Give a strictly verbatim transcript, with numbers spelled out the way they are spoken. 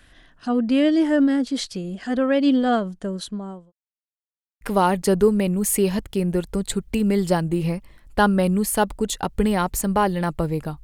How dearly Her Majesty had already loved those marvels. ਇੱਕ ਵਾਰ ਜਦੋਂ ਮੈਨੂੰ ਸਿਹਤ ਕੇਂਦਰ ਤੋਂ ਛੁੱਟੀ ਮਿਲ ਜਾਂਦੀ ਹੈ ਤਾਂ ਮੈਨੂੰ ਸਭ ਕੁੱਝ ਆਪਣੇ ਆਪ ਸੰਭਾਲਣਾ ਪਵੇਗਾ।